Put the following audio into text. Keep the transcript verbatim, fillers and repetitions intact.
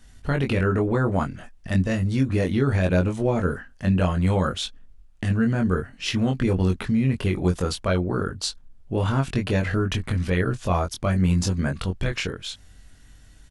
Try to get her to wear one, and then you get your head out of water and don yours. And remember, she won't be able to communicate with us by words. We'll have to get her to convey her thoughts by means of mental pictures.